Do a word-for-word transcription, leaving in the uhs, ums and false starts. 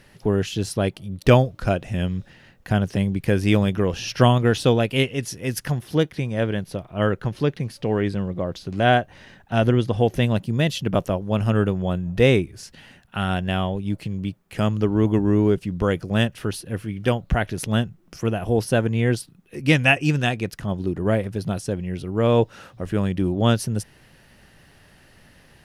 where it's just like, don't cut him kind of thing because he only grows stronger. So like it, it's it's conflicting evidence or conflicting stories in regards to that. Uh, there was the whole thing like you mentioned about the one hundred one days. Uh, now you can become the Rougarou if you break Lent for if you don't practice Lent for that whole seven years. Again, that even that gets convoluted, right? If it's not seven years in a row, or if you only do it once in the